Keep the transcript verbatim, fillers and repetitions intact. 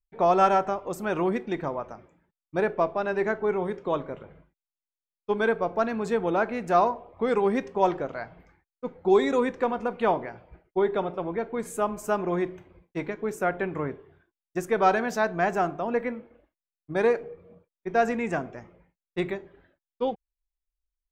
Call आ रहा था, उसमें रोहित लिखा हुआ था। मेरे पापा ने देखा कोई रोहित कॉल कर रहा है, तो मेरे पापा ने मुझे बोला कि जाओ कोई रोहित कॉल कर रहा है। तो कोई रोहित का मतलब क्या हो गया? कोई का मतलब हो गया कोई सम सम रोहित, ठीक है, कोई सर्टेन रोहित, जिसके बारे में शायद मैं जानता हूँ लेकिन मेरे पिताजी नहीं जानते हैं, ठीक है। तो